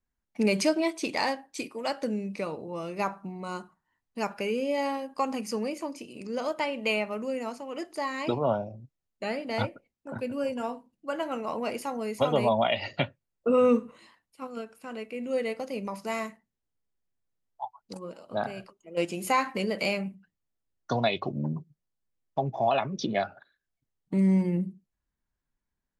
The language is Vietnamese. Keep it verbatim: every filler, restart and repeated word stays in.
Thì ngày trước nhá, chị đã chị cũng đã từng kiểu ờ, gặp mà gặp cái ờ, con thạch sùng ấy, xong chị lỡ tay đè vào đuôi nó xong nó đứt ra Đúng ấy. rồi. Đấy đấy, một cái đuôi nó vẫn đang còn ngọ nguậy, xong rồi Vẫn sau còn đấy. hoàng ngoại. Ừ, xong rồi sau đấy cái đuôi đấy có thể mọc ra. Rồi, ok, Dạ. câu trả lời chính xác, đến lượt em. Câu này cũng không khó lắm chị nhỉ. Ừ.